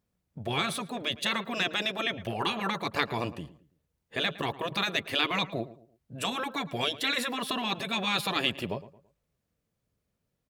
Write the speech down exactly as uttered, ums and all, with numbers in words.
ବୟସକୁ ବିଚାରକୁ ନେବେନି ବୋଲି ବଡ଼ ବଡ଼ କଥା କହନ୍ତି, ହେଲେ ପ୍ରକୃତରେ ଦେଖିଲା ବେଳକୁ ଯୋଉ ଲୋକ ପଇଁଚାଳିଶ ବର୍ଷରୁ ଅଧିକ ବୟସର ହେଇଥିବ